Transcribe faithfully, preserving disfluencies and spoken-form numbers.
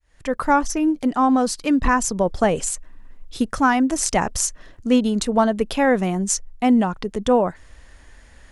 After crossing an almost impassable place, he climbed the steps leading to one of the caravans and knocked at the door.